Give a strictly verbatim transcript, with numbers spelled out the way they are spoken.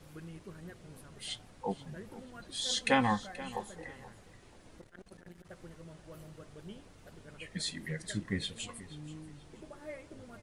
benih itu hanya pengusaha besar. Oh. Dan itu scanner. Scanner. Petani kita punya kemampuan membuat benih, tapi karena you can see we have two pieces of it.